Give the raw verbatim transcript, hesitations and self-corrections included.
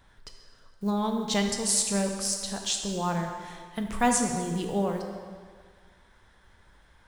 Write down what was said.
Long, gentle strokes touched the water, and presently the oar